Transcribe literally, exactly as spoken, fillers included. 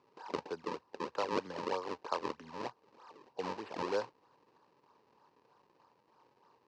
hatte mittlerweile mehrere Karabiner, um sich alle